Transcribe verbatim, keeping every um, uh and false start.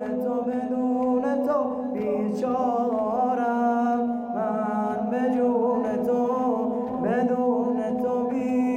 تو بدون تو بیچارم، من به جون تو بدون تو